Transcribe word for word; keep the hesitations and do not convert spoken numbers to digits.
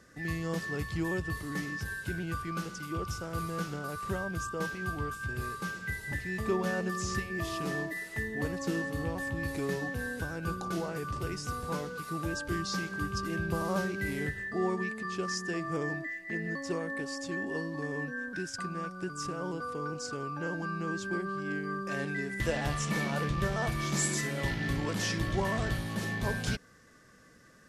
Me off like you're the breeze. Give me a few minutes of your time and I promise they'll be worth it. We could go out and see a show. When it's over, off we go. Find a quiet place to park. You can whisper your secrets in my ear. Or we could just stay home in the dark, us two alone. Disconnect the telephone so no one knows we're here. And if that's not enough, just tell me what you want. I'll keep